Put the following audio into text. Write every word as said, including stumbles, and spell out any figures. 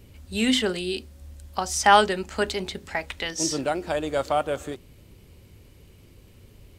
usually or seldom put into practice. Unseren Dank, Heiliger Vater, für